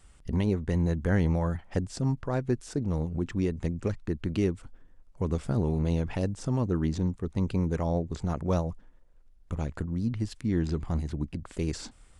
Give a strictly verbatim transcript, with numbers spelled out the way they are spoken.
It may have been that Barrymore had some private signal which we had neglected to give, or the fellow may have had some other reason for thinking that all was not well, but I could read his fears upon his wicked face,